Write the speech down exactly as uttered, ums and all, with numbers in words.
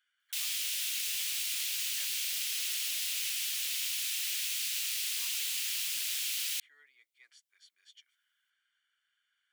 Against this mischief.